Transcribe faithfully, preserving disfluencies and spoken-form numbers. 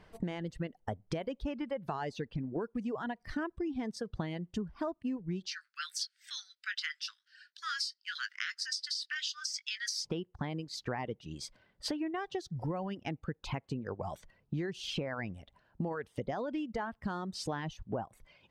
Management, a dedicated advisor can work with you on a comprehensive plan to help you reach your wealth's full potential. Plus, you'll have access to specialists in estate planning strategies. So you're not just growing and protecting your wealth, you're sharing it. More at fidelity.com slash wealth.